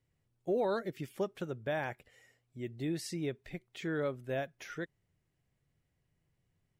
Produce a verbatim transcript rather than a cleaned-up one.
Or if you flip to the back, you do see a picture of that trick.